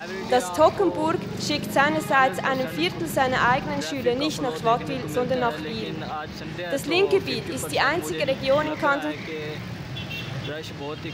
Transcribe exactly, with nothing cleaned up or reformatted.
Das Toggenburg schickt seinerseits einen Viertel seiner eigenen Schüler nicht nach Schwattwil, sondern nach Biel. Das Linkgebiet ist die einzige Region im Kanton